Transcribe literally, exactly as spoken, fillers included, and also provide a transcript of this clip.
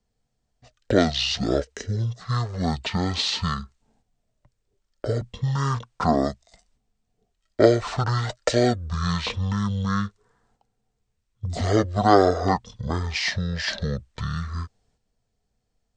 قزاقوں کی وجہ سے اپنے ٹرک افریقہ بھیجنے میں گھبراہٹ محسوس ہوتی ہے۔